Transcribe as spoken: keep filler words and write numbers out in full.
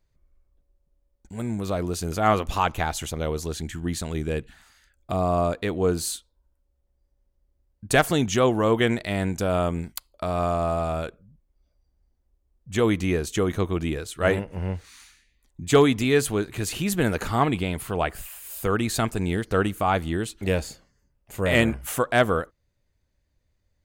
when was I listening to this? I was a podcast or something I was listening to recently that uh, it was definitely Joe Rogan and um, uh, Joey Diaz, Joey Coco Diaz, right? Mm-hmm. Joey Diaz was, because he's been in the comedy game for like thirty something years, thirty-five years. Yes. Forever. And forever.